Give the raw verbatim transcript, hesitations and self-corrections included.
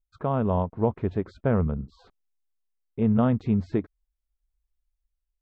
Skylark rocket experiments. In nineteen sixty